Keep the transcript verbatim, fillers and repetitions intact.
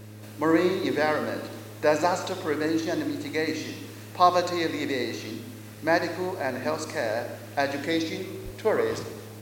marine environment, disaster prevention and mitigation, poverty alleviation, medical and healthcare, education, tourism,